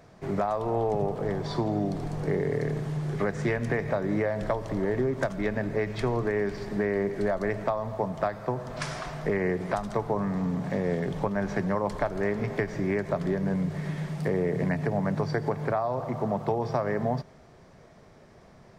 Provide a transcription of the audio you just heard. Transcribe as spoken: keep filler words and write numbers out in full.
Dado eh, su eh, reciente estadía en cautiverio y también el hecho de, de, de haber estado en contacto eh, tanto con, eh, con el señor Oscar Denis, que sigue también en, eh, en este momento secuestrado, y como todos sabemos,